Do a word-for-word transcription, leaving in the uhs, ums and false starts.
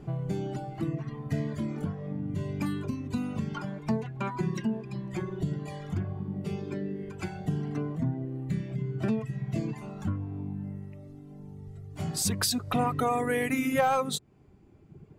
Six o'clock already, I was